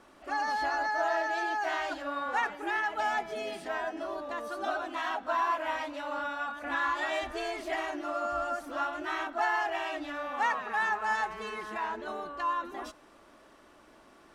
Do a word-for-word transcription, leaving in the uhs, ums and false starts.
Душа повітаю, право діжану, та словна бараню, право діжану, словна бараню, право діжану, та